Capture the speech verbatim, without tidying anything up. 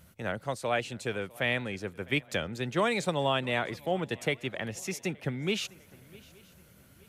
you know, consolation to the families of the victims. And joining us on the line now is former detective and assistant commissioner